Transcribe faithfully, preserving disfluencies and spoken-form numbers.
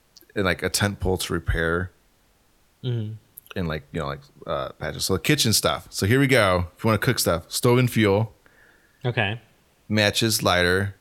and like a tent pole to repair. Mm-hmm. And like, you know, like uh, patches. So kitchen stuff. So here we go. If you want to cook stuff, stove and fuel. Okay. Matches, lighter,